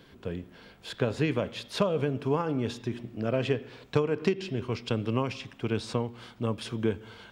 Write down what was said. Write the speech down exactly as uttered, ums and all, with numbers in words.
tutaj wskazywać, co ewentualnie z tych na razie teoretycznych oszczędności, które są na obsługę